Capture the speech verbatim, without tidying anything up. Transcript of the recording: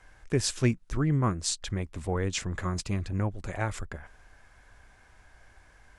this fleet three months to make the voyage from Constantinople to Africa.